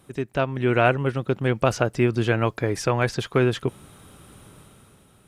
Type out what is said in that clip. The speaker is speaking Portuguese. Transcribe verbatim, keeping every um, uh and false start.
Eu tentar melhorar, mas nunca tomei um passo ativo do género, ok, são estas coisas que eu